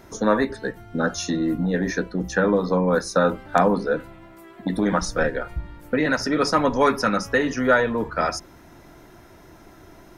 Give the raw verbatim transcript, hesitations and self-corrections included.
su navikli. Znači, nije više tu Čeloz, ovo je sad Hauser i tu ima svega. Prije nas je bilo samo dvojica na stage-u, ja i Lukas.